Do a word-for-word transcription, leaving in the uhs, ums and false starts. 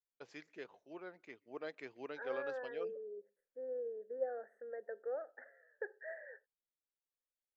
Decir que juran, que juran, que juran que hablan español. Ay, sí, Dios, me tocó